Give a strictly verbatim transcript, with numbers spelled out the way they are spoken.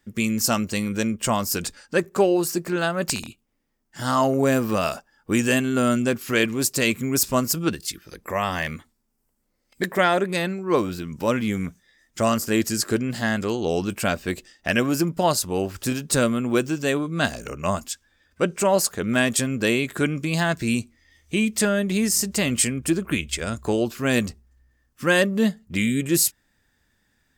been something than transit that caused the calamity. However, we then learned that Fred was taking responsibility for the crime. The crowd again rose in volume. Translators couldn't handle all the traffic, and it was impossible to determine whether they were mad or not. But Trosk imagined they couldn't be happy. He turned his attention to the creature called Fred. "Fred, do you dispute?"